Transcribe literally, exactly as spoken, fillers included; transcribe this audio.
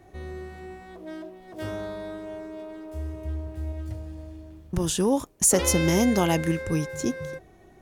Bonjour, cette semaine dans la bulle poétique,